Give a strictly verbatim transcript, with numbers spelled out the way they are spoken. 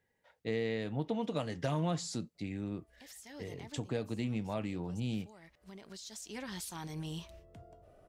えー、もともとがね、談話室っていう、えー、直訳で意味もあるように、